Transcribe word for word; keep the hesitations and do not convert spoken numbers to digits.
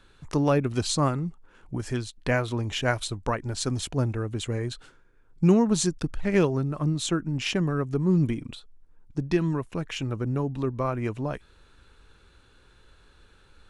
The light of the sun, with his dazzling shafts of brightness and the splendor of his rays, nor was it the pale and uncertain shimmer of the moonbeams, the dim reflection of a nobler body of light.